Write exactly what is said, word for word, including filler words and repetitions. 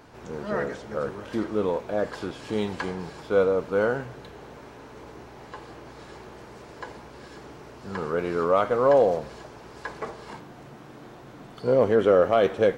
There's our, our cute little axis changing setup there. And we're ready to rock and roll. Well, here's our high-tech